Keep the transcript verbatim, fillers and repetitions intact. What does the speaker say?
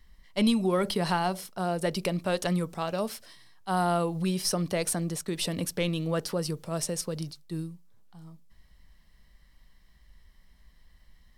any work you have uh, that you can put and you're proud of, uh, with some text and description explaining what was your process, what did you do. Uh,